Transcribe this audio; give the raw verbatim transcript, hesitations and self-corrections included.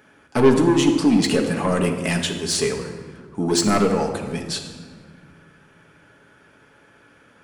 "I will do as you please, Captain Harding," answered the sailor, who was not at all convinced.